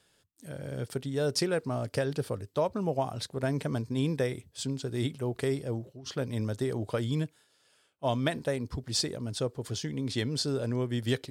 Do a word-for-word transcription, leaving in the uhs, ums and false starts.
Øh, fordi jeg havde tilladt mig at kalde det for lidt dobbeltmoralsk. Hvordan kan man den ene dag synes, at det er helt okay, at Rusland invaderer Ukraine, og om mandagen publicerer man så på forsyningens hjemmeside, at nu er vi virkelig